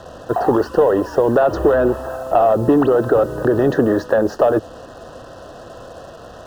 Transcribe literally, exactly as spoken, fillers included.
to the story. So that's when uh, Billboard got, got introduced and started